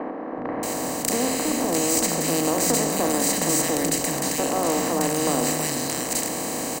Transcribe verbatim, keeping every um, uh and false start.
Most of the summer concerned, but oh, how I love